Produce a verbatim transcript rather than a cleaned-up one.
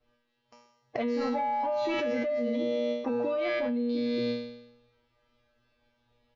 Elle se rend ensuite aux États-Unis pour courir pour une équipe.